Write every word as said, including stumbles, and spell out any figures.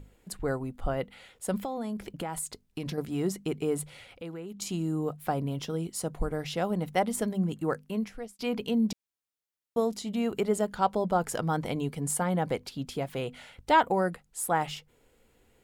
where we put some full-length guest interviews. It is a way to financially support our show. And if that is something that you are interested in doing, to do, it is a couple bucks a month, and you can sign up at ttfa.org slash